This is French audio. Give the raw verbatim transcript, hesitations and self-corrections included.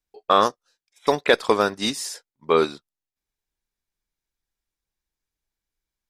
un cent quatre-vingt-dix Boz